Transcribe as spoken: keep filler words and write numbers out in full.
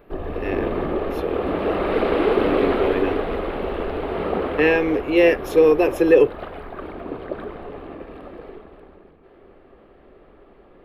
Um, so, going on. Um, yeah, so that's a little